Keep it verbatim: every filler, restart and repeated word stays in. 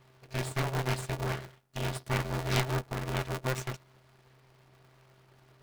es algo desigual y está rodeado por dos rocosos.